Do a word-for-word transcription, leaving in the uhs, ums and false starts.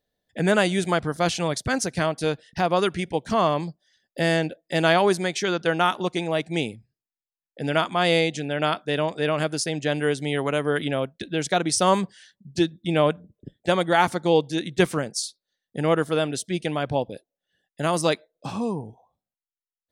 And then I use my professional expense account to have other people come, and and I always make sure that they're not looking like me. And they're not my age, and they're not they don't they don't have the same gender as me or whatever. You know, d- there's got to be some d- you know demographical d- difference in order for them to speak in my pulpit. And I was like, oh,